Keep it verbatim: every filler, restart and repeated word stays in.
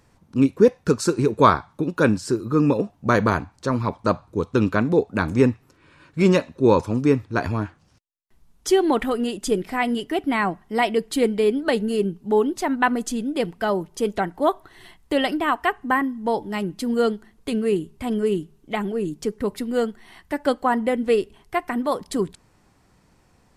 nghị quyết thực sự hiệu quả cũng cần sự gương mẫu, bài bản trong học tập của từng cán bộ đảng viên. Ghi nhận của phóng viên Lại Hoa. Chưa một hội nghị triển khai nghị quyết nào lại được truyền đến bảy nghìn bốn trăm ba mươi chín điểm cầu trên toàn quốc. Từ lãnh đạo các ban, bộ, ngành trung ương, tỉnh ủy, thành ủy, đảng ủy trực thuộc trung ương, các cơ quan đơn vị, các cán bộ chủ